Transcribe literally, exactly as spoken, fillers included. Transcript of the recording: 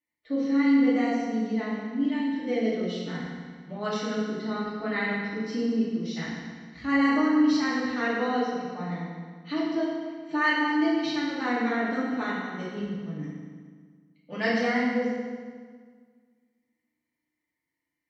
تفنگ به دست میگیرن میرن تو دل دشمن. موهاشونو کوتاه میکنن و پوتین میپوشن. خلبان میشن و پرواز میکنن. حتی فرمانده میشن و بر مردم فرماندهی میکنن. اونا جنگ و